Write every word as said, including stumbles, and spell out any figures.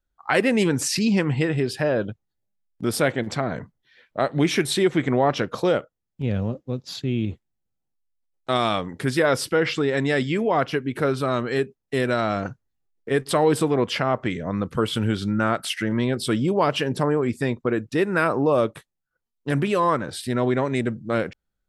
I didn't even see him hit his head the second time. Uh, we should see if we can watch a clip. Yeah, let, let's see. Um, because yeah, especially and yeah, you watch it because um, it it uh, it's always a little choppy on the person who's not streaming it. So you watch it and tell me what you think. But it did not look, and be honest. You know, we don't need to. Uh,